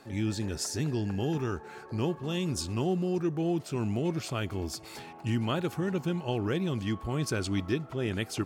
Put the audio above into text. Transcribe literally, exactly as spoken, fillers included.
using a single motor. No planes, no motorboats or motorcycles. You might have heard of him already on Viewpoints, as we did play an excerpt